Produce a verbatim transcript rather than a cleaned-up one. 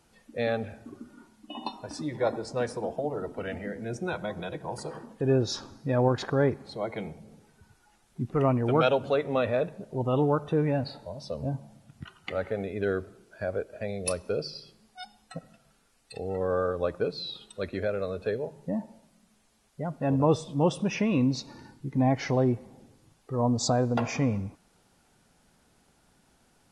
And I see you've got this nice little holder to put in here, and isn't that magnetic also? It is. Yeah, it works great. So I can... You put it on your the work... metal plate in my head? Well, that'll work too, yes. Awesome. Yeah. So I can either have it hanging like this, or like this, like you had it on the table? Yeah. Yeah, and most, most machines, you can actually put it on the side of the machine.